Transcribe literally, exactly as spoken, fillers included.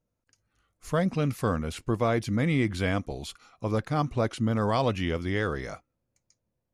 Franklin Furnace provides many examples of the complex mineralogy of the area.